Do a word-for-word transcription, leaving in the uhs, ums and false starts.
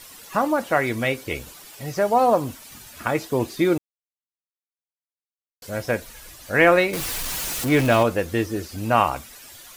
how much are you making? And he said, well, I'm a high school student. And I said, really? You know that this is not